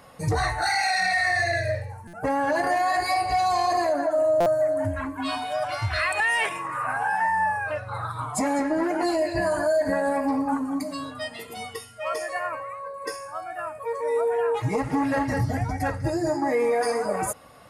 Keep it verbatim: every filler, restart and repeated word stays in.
ये बुलेट हरकत में